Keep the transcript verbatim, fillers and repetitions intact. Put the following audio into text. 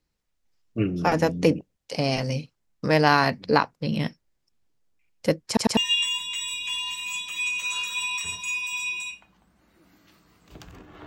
อืเขาจะติดมแอร์เลยเวลาหลับอย่างเงี้ยจะชอบ